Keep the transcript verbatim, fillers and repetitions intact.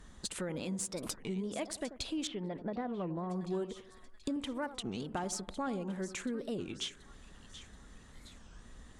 for an instant in the expectation that Madame Lalande would interrupt me by supplying her true age.